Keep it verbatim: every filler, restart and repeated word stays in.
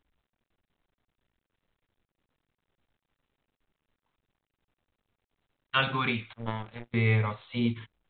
Algoritmo, è vero, sì.